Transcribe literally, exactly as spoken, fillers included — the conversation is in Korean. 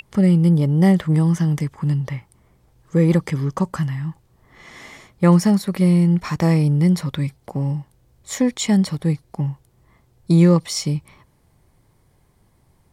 폰에 있는 옛날 동영상들 보는데 왜 이렇게 울컥하나요? 영상 속엔 바다에 있는 저도 있고 술 취한 저도 있고 이유 없이